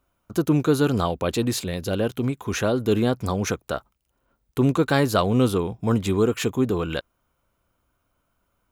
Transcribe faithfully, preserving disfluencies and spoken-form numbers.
आतां तुमकां जर न्हावपाचें दिसलें जाल्यार तुमी खुशाल दर्यांत न्हावूं शकता. तुमकां कांय जावूं नजो म्हण जीवरक्षकूय दवरल्यात.